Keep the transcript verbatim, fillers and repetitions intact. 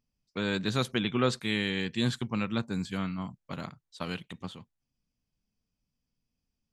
eh, de esas películas que tienes que ponerle atención, ¿no? Para saber qué pasó.